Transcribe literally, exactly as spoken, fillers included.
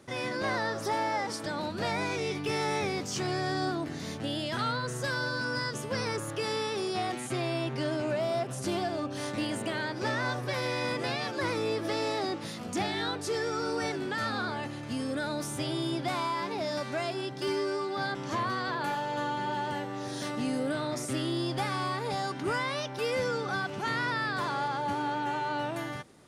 Loves hash, don't make it true. He also loves whiskey and cigarettes too. He's got loving and leaving down to an R. You don't see that, he'll break you apart. You don't see that, he'll break you apart.